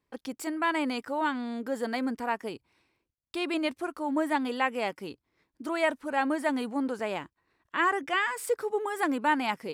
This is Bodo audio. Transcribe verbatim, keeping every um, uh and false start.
किचेन बानायनायखौ आं गोजोन्नाय मोनथाराखै। केबिनेटफोरखौ मोजाङै लागायाखै, ड्रयारफोरा मोजाङै बन्द जाया, आरो गासिखौबो मोजाङै बानायाखै।